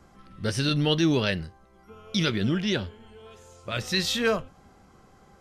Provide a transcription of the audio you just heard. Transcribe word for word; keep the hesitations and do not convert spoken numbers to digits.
Bah c'est de demander au Rennes. Il va bien nous le dire. Bah c'est sûr.